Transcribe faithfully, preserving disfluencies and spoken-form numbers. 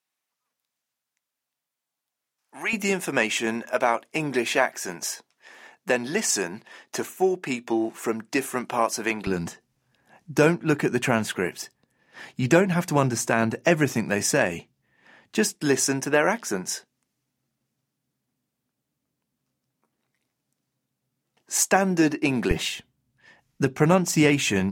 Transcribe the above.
Read the information about English accents. Then listen to four people from different parts of England. Don't look at the transcript. You don't have to understand everything they say. Just listen to their accents. Standard English. The pronunciation